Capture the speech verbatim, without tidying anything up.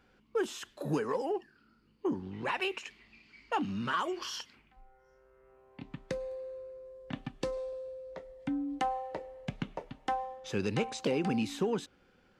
A squirrel? A rabbit? A mouse? So the next day when he saw...